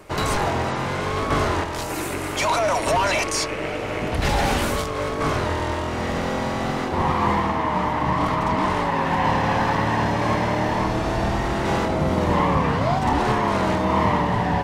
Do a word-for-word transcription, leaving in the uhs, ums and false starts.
You gotta want it.